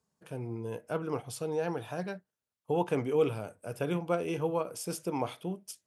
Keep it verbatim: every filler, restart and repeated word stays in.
كان قبل ما الحصان يعمل حاجة، هو كان بيقولها، أتاريهم بقى إيه، هو system محطوط